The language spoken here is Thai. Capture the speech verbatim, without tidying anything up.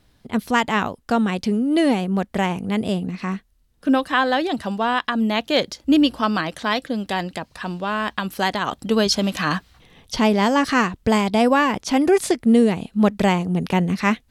I'm flat out ก็หมายถึงเหนื่อยหมดแรงนั่นเองนะคะคุณนกคะแล้วอย่างคำว่า I'm naked นี่มีความหมายคล้ายคลึงกันกับคำว่า I'm flat out ด้วยใช่ไหมคะใช่แล้วล่ะค่ะแปลได้ว่าฉันรู้สึกเหนื่อยหมดแรงเหมือนกันนะคะ